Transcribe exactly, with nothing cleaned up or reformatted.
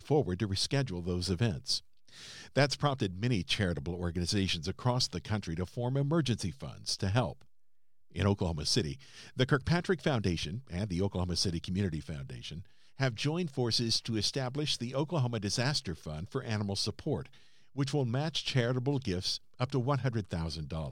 forward to reschedule those events. That's prompted many charitable organizations across the country to form emergency funds to help. In Oklahoma City, the Kirkpatrick Foundation and the Oklahoma City Community Foundation have joined forces to establish the Oklahoma Disaster Fund for Animal Support, which will match charitable gifts up to one hundred thousand dollars.